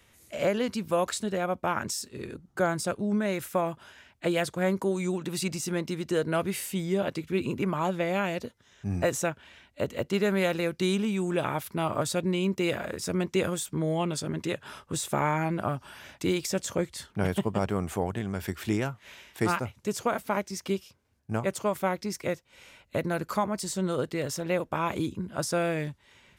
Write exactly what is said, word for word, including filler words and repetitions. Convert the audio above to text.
alle de voksne, da jeg var barns, øh, gør sig umage for, at jeg skulle have en god jul. Det vil sige, at de simpelthen dividerede den op i fire, og det blev egentlig meget værre af det. Mm. Altså, at, at det der med at lave delejuleaftener, og så den ene der, så er man der hos moren, og så er man der hos faren, og det er ikke så trygt. Nå, jeg tror bare, det var en fordel, man fik flere fester. Nej, det tror jeg faktisk ikke. No. Jeg tror faktisk, at, at når det kommer til sådan noget der, så lav bare en, og så... Øh,